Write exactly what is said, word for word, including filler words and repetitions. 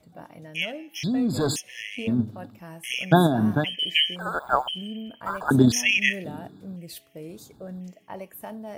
bei einer neuen Folge hier im Podcast. Und zwar habe ich den lieben Alexander Müller im Gespräch. Und Alexander